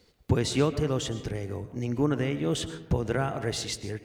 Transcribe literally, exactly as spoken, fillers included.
Pues yo te los entrego, ninguno de ellos podrá resistirte.